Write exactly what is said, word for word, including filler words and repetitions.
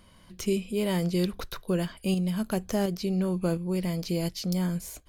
Ente y'erangi erikutukura eineho akataagi n'obubabi bw'erangi ya kinyaatsi.